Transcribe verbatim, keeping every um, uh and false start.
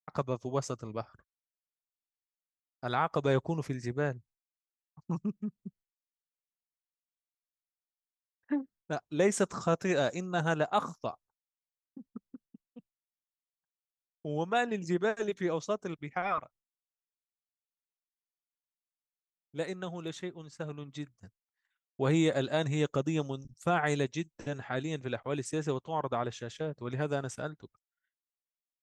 عقبة في وسط البحر. العقبة يكون في الجبال. لا، ليست خاطئة، إنها لأخطأ. وما للجبال في أوساط البحار؟ لأنه لشيء سهل جدا، وهي الآن هي قضية منفعلة جدا حاليا في الأحوال السياسية وتعرض على الشاشات، ولهذا أنا سألتك.